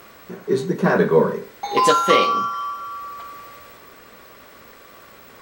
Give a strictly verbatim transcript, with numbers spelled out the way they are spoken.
is the category. It's a thing.